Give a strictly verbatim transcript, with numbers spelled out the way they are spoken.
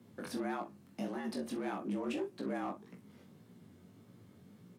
throughout Atlanta, throughout Georgia, throughout